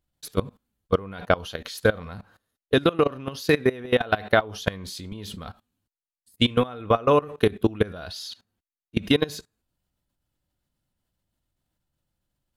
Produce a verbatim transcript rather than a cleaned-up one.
por una causa externa, el dolor no se debe a la causa en sí misma, sino al valor que tú le das. Y tienes